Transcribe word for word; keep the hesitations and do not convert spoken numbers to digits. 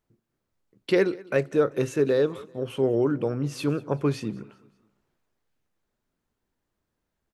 Quel acteur est célèbre pour son rôle dans Mission Impossible?